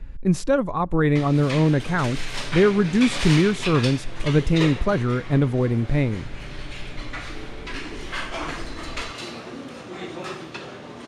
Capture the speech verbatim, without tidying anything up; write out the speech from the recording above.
Instead of operating on their own account, they are reduced to mere servants of attaining pleasure and avoiding pain.